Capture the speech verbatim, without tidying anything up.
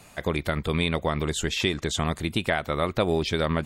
tantomeno quando le sue scelte sono criticate ad alta voce dal